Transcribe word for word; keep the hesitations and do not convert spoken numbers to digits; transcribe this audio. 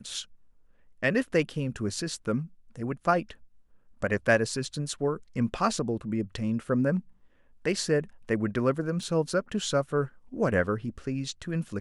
assistance. And if they came to assist them, they would fight. But if that assistance were impossible to be obtained from them, they said they would deliver themselves up to suffer whatever he pleased to inflict